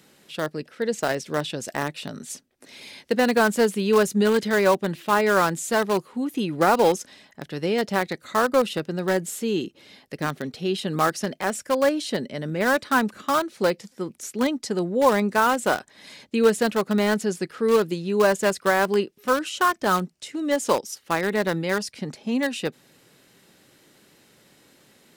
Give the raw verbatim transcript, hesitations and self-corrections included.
sharply criticized Russia's actions. The Pentagon says the U S military opened fire on several Houthi rebels after they attacked a cargo ship in the Red Sea. The confrontation marks an escalation in a maritime conflict that's linked to the war in Gaza. The U S Central Command says the crew of the U S S Gravely first shot down two missiles fired at a Maersk container ship